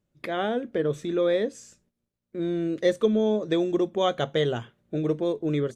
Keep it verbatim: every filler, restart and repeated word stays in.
musical, pero sí lo es. Mm, es como de un grupo a capela, un grupo universitario.